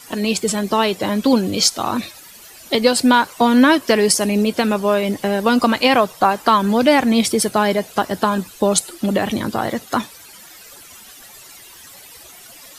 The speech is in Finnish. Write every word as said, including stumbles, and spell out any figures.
nistisen taiteen tunnistaa. Et jos mä oon näyttelyssä, niin miten mä voin, voinko mä erottaa, että tää on modernistista taidetta ja tää on postmodernia taidetta?